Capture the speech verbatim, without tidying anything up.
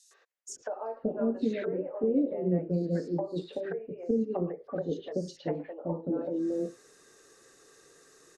So item number three on the agenda is response to previous public questions taken online.